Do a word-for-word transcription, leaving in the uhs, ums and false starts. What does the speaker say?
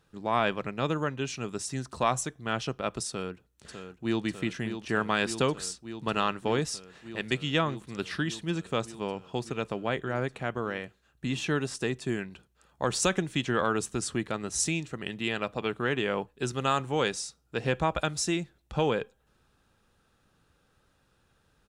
live on another rendition of the Scenes classic mashup episode. We will be featuring Jeremiah Stokes, Manon Voice, and Mickey Young from the Triche Music Festival hosted at the White Rabbit Cabaret. Be sure to stay tuned. Our second featured artist this week on The Scene from Indiana Public Radio is Manon Voice, the hip-hop M C, poet,